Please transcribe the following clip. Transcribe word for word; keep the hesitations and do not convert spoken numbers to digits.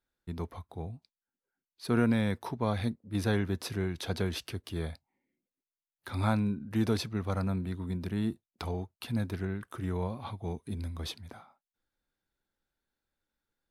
높았고 소련의 쿠바 핵 미사일 배치를 좌절시켰기에 강한 리더십을 바라는 미국인들이 더욱 케네디를 그리워하고 있는 것입니다.